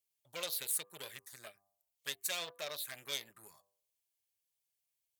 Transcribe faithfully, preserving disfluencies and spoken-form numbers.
କେବଳ ଶେଷକୁ ରହିଥିଲା ପେଚା ଓ ତାର ସାଙ୍ଗ ଏଣ୍ଡୁଅ।